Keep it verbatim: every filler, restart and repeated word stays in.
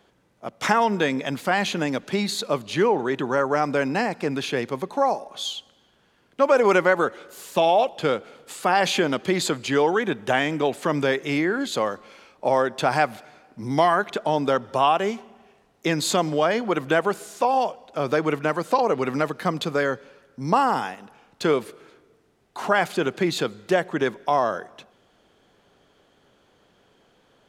uh, pounding and fashioning a piece of jewelry to wear around their neck in the shape of a cross. Nobody would have ever thought to fashion a piece of jewelry to dangle from their ears or, or to have marked on their body in some way. Would have never thought, uh, they would have never thought, it would have never come to their mind to have crafted a piece of decorative art.